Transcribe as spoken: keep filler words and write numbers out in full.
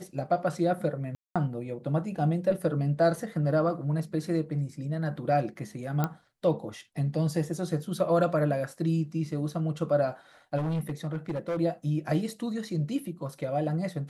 la papa se iba fermentando y automáticamente al fermentarse generaba como una especie de penicilina natural que se llama Tokosh. Entonces eso se usa ahora para la gastritis, se usa mucho para alguna infección respiratoria y hay estudios científicos que avalan eso. Entonces,